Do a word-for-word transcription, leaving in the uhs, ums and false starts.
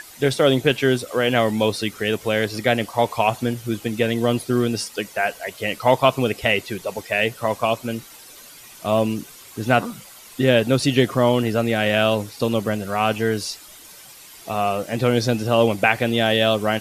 Their starting pitchers right now are mostly creative players. There's a guy named Carl Kaufman who's been getting runs through in this like that. I can't. Carl Kaufman with a K too, double K. Carl Kaufman. Um, there's not. Yeah, no C J Cron. He's on the I L. Still no Brendan Rodgers. Uh, Antonio Santatello went back on the I L. Ryan